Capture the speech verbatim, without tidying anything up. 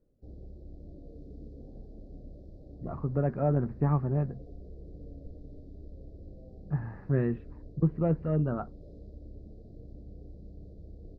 لا خد بالك، اه ده انا في سياحة وفنادق. ماشي. بص بقى السؤال ده بقى.